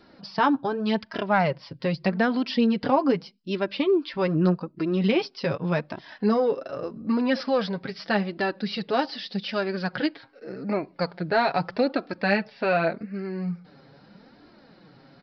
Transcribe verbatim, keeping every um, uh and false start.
сам он не открывается. То есть тогда лучше и не трогать, и вообще ничего, ну, как бы не лезть в это. Ну, мне сложно представить, да, ту ситуацию, что человек закрыт, ну, как-то, да, а кто-то пытается...